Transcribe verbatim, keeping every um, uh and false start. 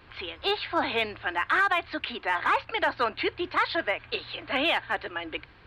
zählen. Ich vorhin von der Arbeit zur Kita, reißt mir doch so ein Typ die Tasche weg. Ich hinterher, hatte mein Be